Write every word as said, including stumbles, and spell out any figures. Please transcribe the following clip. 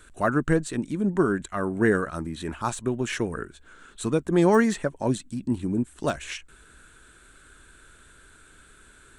Quadrupeds and even birds are rare on these inhospitable shores, so that the Maoris have always eaten human flesh.